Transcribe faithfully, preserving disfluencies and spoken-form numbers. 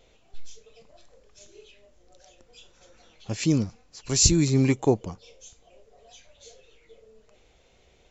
афина спроси у землекопа